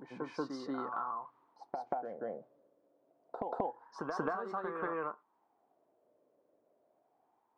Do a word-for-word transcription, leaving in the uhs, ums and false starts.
we should, we should see, see our splash, splash screen. screen. Cool. Cool. So that, so that is how you create, create a